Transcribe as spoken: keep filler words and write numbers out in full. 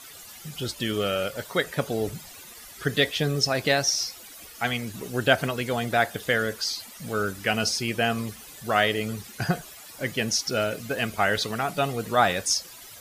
just do a, a quick couple predictions, I guess. I mean, we're definitely going back to Ferrix. We're gonna see them rioting against uh, the Empire, so we're not done with riots.